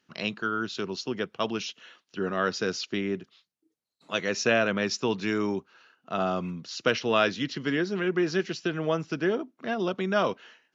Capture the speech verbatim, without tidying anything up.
Anchor, so it'll still get published through an R S S feed. Like I said, I may still do um, specialized YouTube videos. If anybody's interested in ones to do, yeah, let me know.